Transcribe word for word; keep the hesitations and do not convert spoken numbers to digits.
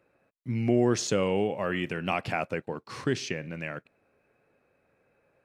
more so are either not Catholic or Christian than they are.